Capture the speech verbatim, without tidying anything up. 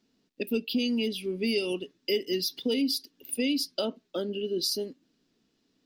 If a king is revealed, it is placed face up under the center